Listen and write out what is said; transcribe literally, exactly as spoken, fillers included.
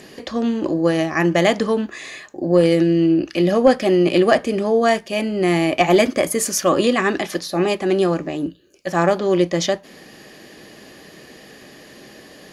وعن بلدهم، واللي هو كان الوقت ان هو كان اعلان تأسيس اسرائيل عام ألف وتسعمائة وثمانية وأربعين. اتعرضوا لتشتت